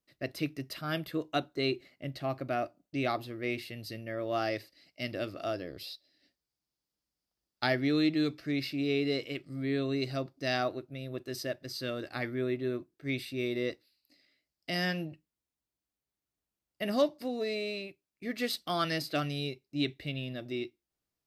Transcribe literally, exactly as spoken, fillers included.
that take the time to update and talk about the observations in their life and of others. I really do appreciate it. It really helped out with me with this episode. I really do appreciate it. And and hopefully you're just honest on the, the opinion of the